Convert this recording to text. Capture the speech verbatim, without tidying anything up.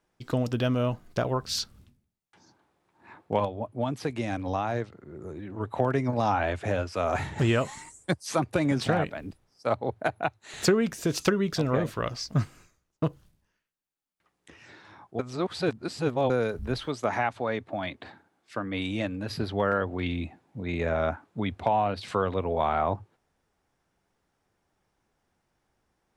keep going with the demo. That works. Well, once again, live recording live has uh, yep something has That's happened. Right. So three weeks. It's three weeks in okay. a row for us. Well, this, this, is, uh, this was the halfway point for me, and this is where we we uh, we paused for a little while.